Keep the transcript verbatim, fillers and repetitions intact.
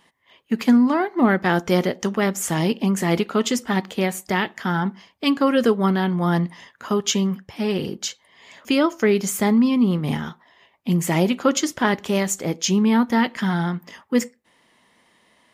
You can learn more about that at the website, anxiety coaches podcast dot com, and go to the one-on-one coaching page. Feel free to send me an email, anxiety coaches podcast at gmail dot com, with